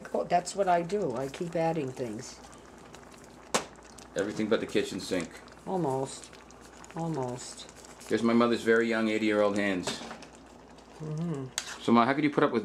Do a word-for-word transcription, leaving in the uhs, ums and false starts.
That's what I do. I keep adding things. Everything but the kitchen sink. Almost. Almost. There's my mother's very young eighty-year-old hands. Mm-hmm. So, Ma, how could you put up with